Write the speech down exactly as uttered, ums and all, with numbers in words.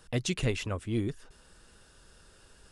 Education of youth,